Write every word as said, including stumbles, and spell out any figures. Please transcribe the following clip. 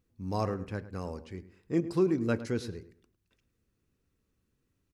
modern technology, including electricity.